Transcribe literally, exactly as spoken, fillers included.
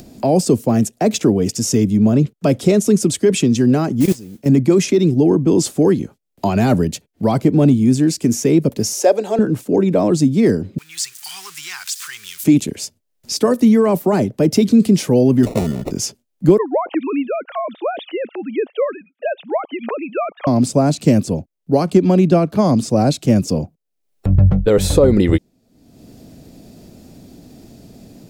also finds extra ways to save you money by canceling subscriptions you're not using and negotiating lower bills for you. On average, Rocket Money users can save up to seven hundred forty dollars a year when using all of the app's premium features. Start the year off right by taking control of your finances. Go to rocket money dot com slash cancel to get started. That's rocket money dot com slash cancel. rocket money dot com slash cancel. There are so many reasons.